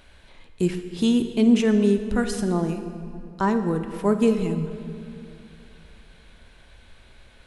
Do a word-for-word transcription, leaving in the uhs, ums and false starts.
If he injure me personally, I would forgive him.